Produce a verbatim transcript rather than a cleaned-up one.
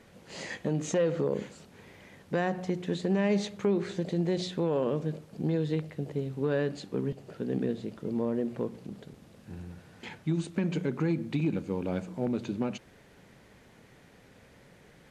and so forth. But it was a nice proof that in this war, that music and the words were written for the music were more important. Mm. You've spent a great deal of your life, almost as much